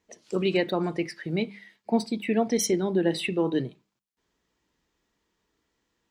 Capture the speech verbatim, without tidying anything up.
obligatoirement exprimé, constitue l'antécédent de la subordonnée.